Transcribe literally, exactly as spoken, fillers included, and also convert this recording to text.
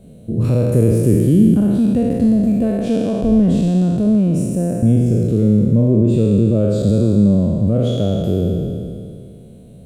U charakterystyki architekt mówi także o pomyśle na to miejsce. Miejsce, w którym mogłyby się odbywać zarówno warsztaty,